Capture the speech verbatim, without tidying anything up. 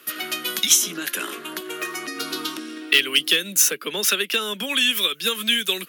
Ici Matin. Et le week-end, ça commence avec un bon livre. Bienvenue dans le